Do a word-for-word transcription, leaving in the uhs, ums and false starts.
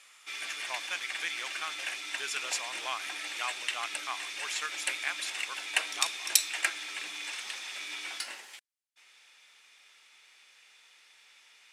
With authentic video content, visit us online at yabla dot com or search the App Store for Yabla.